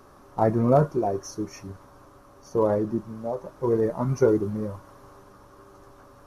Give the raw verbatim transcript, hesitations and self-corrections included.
I do not like sushi, so I did not really enjoy the meal.